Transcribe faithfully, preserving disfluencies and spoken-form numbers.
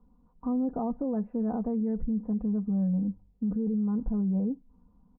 Alnwick also lectured at other European centres of learning, including Montpellier,